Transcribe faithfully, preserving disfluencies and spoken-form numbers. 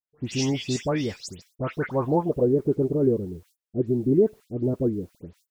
В течение всей поездки, так как возможно проверка контролерами. Один билет, одна поездка.